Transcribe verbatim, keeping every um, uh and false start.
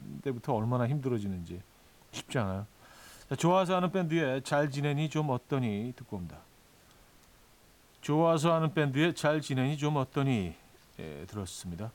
때부터 얼마나 힘들어지는지 쉽지 않아요. 자, 좋아서 하는 밴드의 잘 지내니 좀 어떠니 듣고 옵니다. 좋아서 하는 밴드의 잘 지내니 좀 어떠니 예, 들었습니다.